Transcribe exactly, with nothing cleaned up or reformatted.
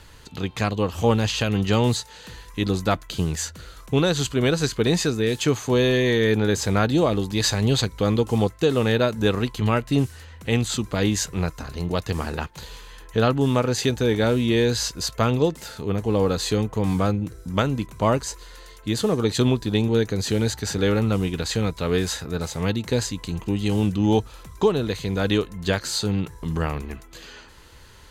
Ricardo Arjona, Shannon Jones y los Dap Kings. Una de sus primeras experiencias, de hecho, fue en el escenario a los diez años, actuando como telonera de Ricky Martin en su país natal, en Guatemala. El álbum más reciente de Gaby es Spangled, una colaboración con Band- Bandic Parks, y es una colección multilingüe de canciones que celebran la migración a través de las Américas y que incluye un dúo con el legendario Jackson Browne.